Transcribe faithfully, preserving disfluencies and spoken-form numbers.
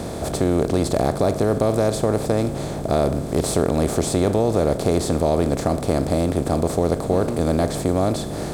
to at least act like they're above that sort of thing. Um, it's certainly foreseeable that a case involving the Trump campaign could come before the court in the next few months.